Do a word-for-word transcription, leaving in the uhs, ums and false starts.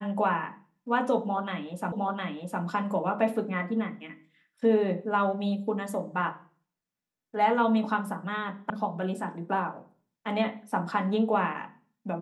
คัญกว่าว่าจบม.ไหนสำม.ไหนสำคัญกว่าว่าไปฝึกงานที่ไหนเนี่ยคือเรามีคุณสมบัติและเรามีความสามารถของบริษัทหรือเปล่าอันเนี้ยสำคัญยิ่งกว่าแบบ